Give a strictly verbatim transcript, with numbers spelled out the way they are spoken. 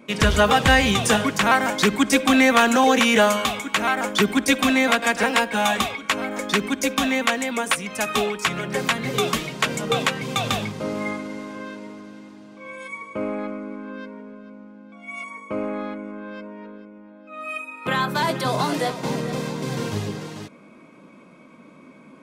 ita zvavakaita zvekuti kune vanorira zvekuti kune vakatanga kare zvekuti kune vane mazita koti notamba nei. Bravado on the